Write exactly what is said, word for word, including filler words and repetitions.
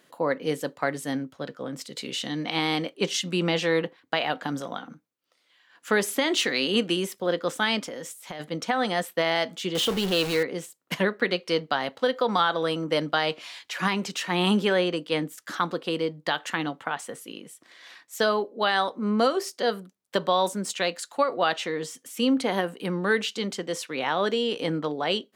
court is a partisan political institution, and it should be measured by outcomes alone. For a century, these political scientists have been telling us that judicial behavior is better predicted by political modeling than by trying to triangulate against complicated doctrinal processes. So while most of the balls and strikes court watchers seem to have emerged into this reality in the light